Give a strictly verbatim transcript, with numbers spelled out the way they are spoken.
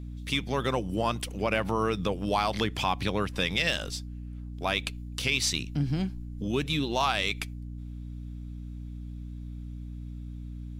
people are going to want whatever the wildly popular thing is. Like, Casey, mm-hmm. would you like